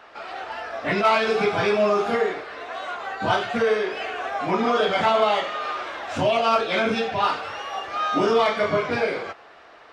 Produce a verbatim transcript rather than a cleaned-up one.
இரண்டாயிரத்தி பதிமூணுக்கு பத்து முன்னூறு மெகாவாட் சோலார் எனர்ஜி பார்க் உருவாக்கப்பட்டு